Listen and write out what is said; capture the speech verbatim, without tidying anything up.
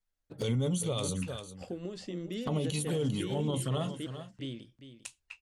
Ölmemiz lazım. Humus in Billy, Ama ikisi de ölmüyor. Ondan sonra Billy.